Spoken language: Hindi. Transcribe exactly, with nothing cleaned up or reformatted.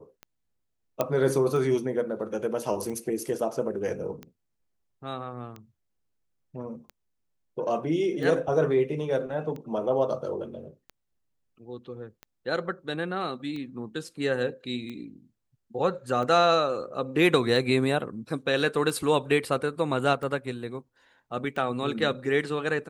अपने रिसोर्सेज यूज नहीं करने पड़ते थे, बस हाउसिंग स्पेस के हिसाब से बढ़ गए थे वो। हाँ हाँ हाँ। हम्म। तो अभी यार यार अगर वेट ही नहीं करना है तो मजा बहुत आता है वो करने में। वो तो है यार, बट मैंने ना अभी नोटिस किया है कि बहुत ज्यादा अपडेट हो गया है गेम यार। पहले थोड़े स्लो अपडेट्स आते थे तो मजा आता था खेलने को। अभी टाउन हॉल के हम्म। अपग्रेड्स वगैरह